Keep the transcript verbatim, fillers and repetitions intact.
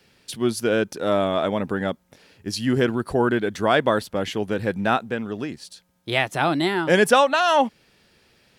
was that uh, I want to bring up is you had recorded a Dry Bar special that had not been released. Yeah, it's out now. And it's out now.